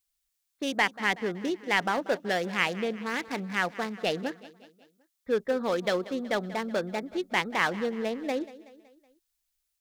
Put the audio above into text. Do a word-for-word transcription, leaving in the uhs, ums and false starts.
Khi Bạc Hòa Thượng biết là báu vật lợi hại nên hóa thành hào quang chạy mất. Thừa cơ hội Đậu Tiên Đồng đang bận đánh Thiết Bản đạo nhân lén lấy